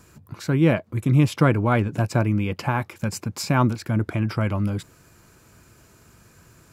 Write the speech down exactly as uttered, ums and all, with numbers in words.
So yeah, we can hear straight away that that's adding the attack. That's the sound that's going to penetrate on those.